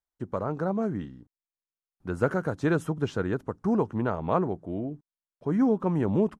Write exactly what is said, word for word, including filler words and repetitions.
چې پرانګ راماوي. د ځکه که چیرې څوک د شریعت په ټولو حکمونه عمل وکړو خو یو حکم یې موت